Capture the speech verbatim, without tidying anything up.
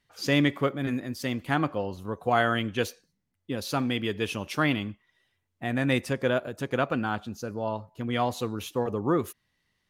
same equipment and, and same chemicals, requiring just, you know, some maybe additional training. And then they took it up, took it up a notch and said, well, can we also restore the roof?